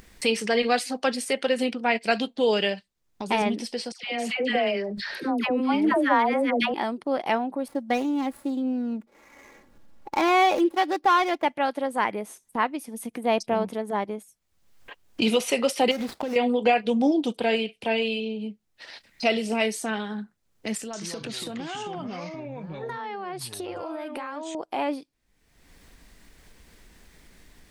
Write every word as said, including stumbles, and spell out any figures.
Ciência da linguagem só pode ser, por exemplo, vai, tradutora. Às vezes É, muitas pessoas têm essa essa ideia. ideia. Não, tem muitas áreas, é bem amplo, é um curso bem, assim, é introdutório até para outras áreas, sabe? Se você quiser ir para Sim. outras áreas. E você gostaria de escolher um lugar do mundo para ir, para ir realizar essa, esse lado seu profissional ou não? Não, eu acho que o legal é